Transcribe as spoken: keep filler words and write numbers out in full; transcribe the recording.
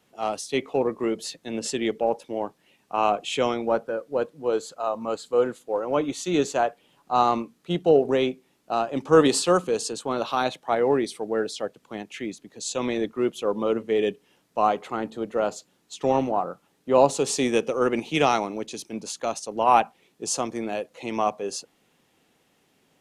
uh, stakeholder groups in the city of Baltimore, uh, showing what the what was uh, most voted for. And what you see is that um, people rate uh, impervious surface as one of the highest priorities for where to start to plant trees, because so many of the groups are motivated by trying to address stormwater. You also see that the urban heat island, which has been discussed a lot, is something that came up as